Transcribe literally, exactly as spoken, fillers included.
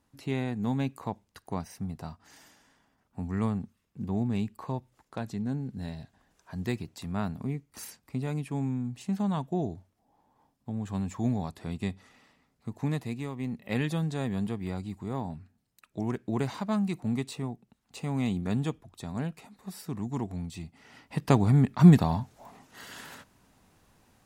티의 노 메이크업 듣고 왔습니다. 물론 노 메이크업까지는 네, 안 되겠지만 굉장히 좀 신선하고 너무 저는 좋은 것 같아요. 이게 국내 대기업인 L전자의 면접 이야기고요. 올해, 올해 하반기 공개 채용, 채용의 이 면접 복장을 캠퍼스 룩으로 공지했다고 합니다.